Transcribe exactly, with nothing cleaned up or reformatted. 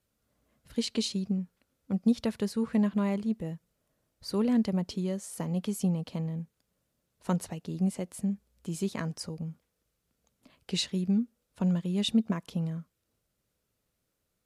Frisch geschieden und nicht auf der Suche nach neuer Liebe. So lernte Matthias seine Gesine kennen. Von zwei Gegensätzen, die sich anzogen. Geschrieben von Maria Schmidt-Mackinger.